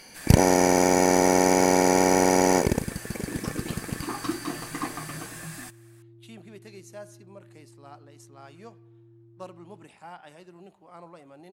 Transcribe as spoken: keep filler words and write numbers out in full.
شيء كيف تجي ساسي مركز لا لا إسلايو ضرب المبرحة أي هيدا لو نكو أنا الله يمنن